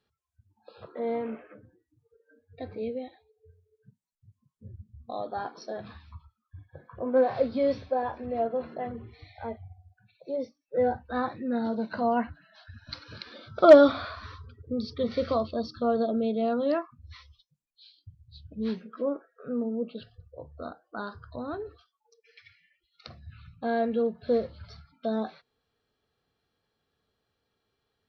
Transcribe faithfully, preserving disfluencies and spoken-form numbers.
Um, cadê, velho? Oh, that's it. I'm gonna use that in the other thing. I used that in the other car. Oh well, I'm just gonna take off this car that I made earlier. There we go. And we'll just put that back on. And we'll put that